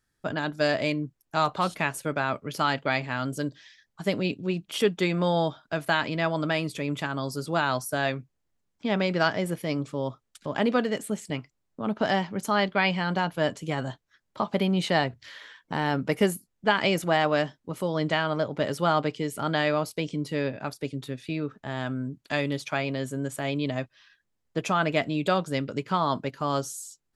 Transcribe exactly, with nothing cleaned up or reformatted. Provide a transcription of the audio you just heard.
put an advert in our podcast for about retired greyhounds, and I think we we should do more of that, you know, on the mainstream channels as well. So yeah, maybe that is a thing for for anybody that's listening. You want to put a retired greyhound advert together, pop it in your show, um, because that is where we're we're falling down a little bit as well. Because I know I was speaking to I was speaking to a few um, owners, trainers, and they're saying, you know, they're trying to get new dogs in, but they can't because